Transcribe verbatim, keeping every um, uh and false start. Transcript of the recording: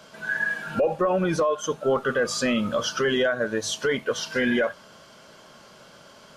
Bob Brown is also quoted as saying, Australia has a straight Australia